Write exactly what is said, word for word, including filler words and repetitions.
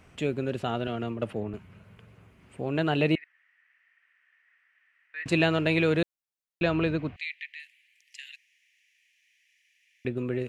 ഒളിച്ചു വെക്കുന്നൊരു സാധനമാണ് നമ്മുടെ ഫോണ്. ഫോണിനെ നല്ല രീതിയിൽ ഉപയോഗിച്ചില്ല എന്നുണ്ടെങ്കിൽ ഒരു നമ്മളിത് കുത്തിയിട്ടിട്ട് എടുക്കുമ്പോൾ